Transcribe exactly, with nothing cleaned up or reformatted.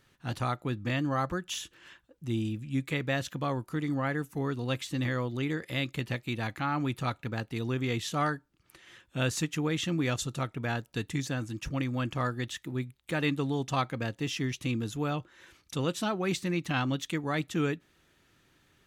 I talk with Ben Roberts, the U K basketball recruiting writer for the Lexington Herald Leader and Kentucky dot com. We talked about the Olivier Sark uh, situation. We also talked about the two thousand twenty-one targets. We got into a little talk about this year's team as well. So let's not waste any time. Let's get right to it.